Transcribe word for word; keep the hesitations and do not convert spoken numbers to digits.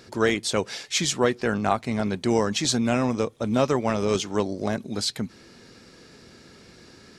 Great. So she's right there knocking on the door, and she's another, another one of those relentless competitors.